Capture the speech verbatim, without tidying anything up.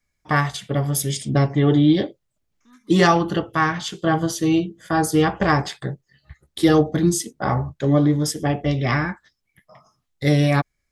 parte para você estudar a teoria e a outra parte para você fazer a prática, que é o principal. Então, ali você vai pegar